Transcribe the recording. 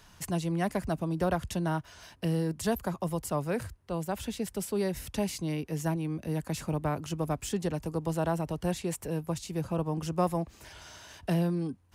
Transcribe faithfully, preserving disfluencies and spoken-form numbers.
na ziemniakach, na pomidorach czy na y, drzewkach owocowych, to zawsze się stosuje wcześniej, zanim jakaś choroba grzybowa przyjdzie, dlatego bo zaraza to też jest y, właściwie chorobą grzybową. Ym,